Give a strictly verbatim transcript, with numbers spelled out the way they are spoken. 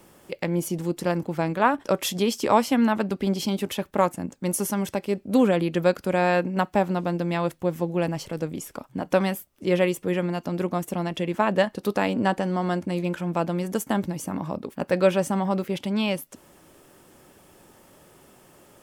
emisji dwutlenku węgla o trzydzieści osiem nawet do pięćdziesiąt trzy procent. Więc to są już takie duże liczby, które na pewno będą miały wpływ w ogóle na środowisko. Natomiast jeżeli spojrzymy na tą drugą stronę, czyli wady, to tutaj na ten moment największą wadą jest dostępność samochodów. Dlatego, że samochodów jeszcze nie jest